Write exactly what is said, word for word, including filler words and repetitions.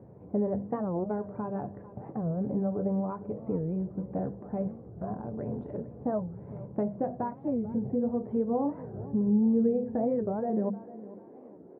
And then it's got all of our products um, in the Living Locket series with their price uh, ranges. So if I step back here, you can see the whole table. I'm really excited about it.